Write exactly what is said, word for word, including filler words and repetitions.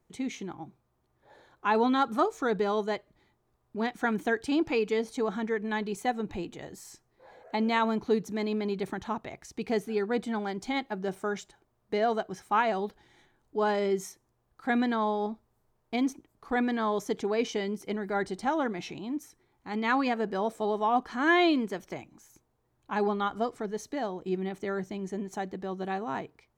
unconstitutional. I will not vote for a bill that went from thirteen pages to one hundred ninety-seven pages and now includes many, many different topics, because the original intent of the first bill that was filed was criminal in criminal situations in regard to teller machines. And now we have a bill full of all kinds of things. I will not vote for this bill, even if there are things inside the bill that I like.